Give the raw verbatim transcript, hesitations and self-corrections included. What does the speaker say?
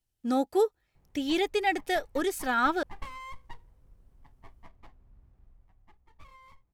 നോക്കൂ, തീരത്തിനടുത്ത് ഒരു സ്രാവ്!